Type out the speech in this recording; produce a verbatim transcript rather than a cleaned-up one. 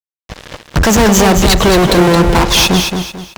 Показать запись клиенту не упавший.